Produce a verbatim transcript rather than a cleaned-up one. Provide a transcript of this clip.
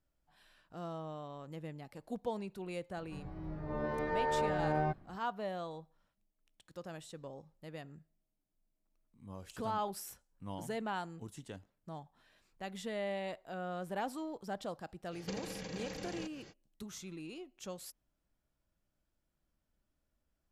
uh, neviem, nejaké kupóny tu lietali, Mečiar, Havel, kto tam ešte bol, neviem, no, Klaus, tam... no, Zeman. Určite. No, takže uh, zrazu začal kapitalizmus, niektorí tušili, čo